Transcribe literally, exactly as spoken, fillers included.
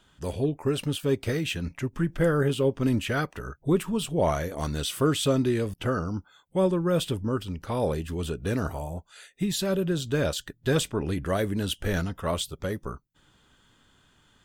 the whole Christmas vacation to prepare his opening chapter, which was why, on this first Sunday of term, while the rest of Merton College was at dinner hall, he sat at his desk, desperately driving his pen across the paper.